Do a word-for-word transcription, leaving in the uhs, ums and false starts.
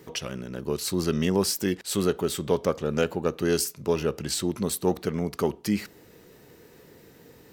očajne, nego suze milosti, suze koje su dotakle nekoga, to jest Božja prisutnost tog trenutka u tih